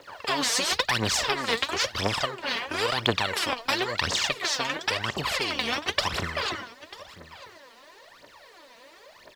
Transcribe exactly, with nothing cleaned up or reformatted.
Aus Sicht eines Hamlet gesprochen, würde dann vor allem das Schicksal einer Ophelia betroffen machen.